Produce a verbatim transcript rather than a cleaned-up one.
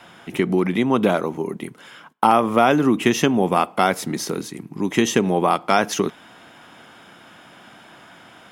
که بریدیم و در آوردیم. اول روکش موقت میسازیم. روکش موقت رو